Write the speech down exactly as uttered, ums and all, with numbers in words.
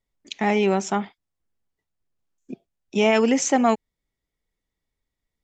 ايوه صح. يا ولسه